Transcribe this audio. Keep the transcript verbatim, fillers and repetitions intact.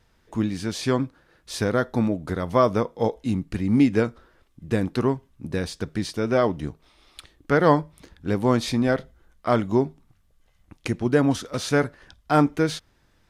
ecualización será como grabada o imprimida dentro de esta pista de audio. Pero le voy a enseñar algo que podemos hacer antes